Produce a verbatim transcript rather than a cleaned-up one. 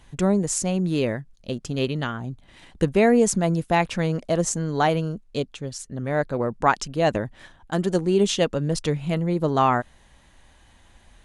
During the same year, eighteen eighty-nine, the various manufacturing Edison lighting interests in America were brought together under the leadership of Mister Henry Villard.